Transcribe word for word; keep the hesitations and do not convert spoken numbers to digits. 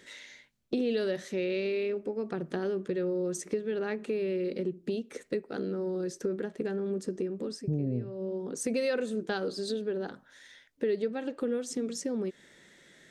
Y lo dejé un poco apartado, pero sí que es verdad que el peak de cuando estuve practicando mucho tiempo sí que Mm. dio, sí que dio resultados, eso es verdad. Pero yo para el color siempre he sido muy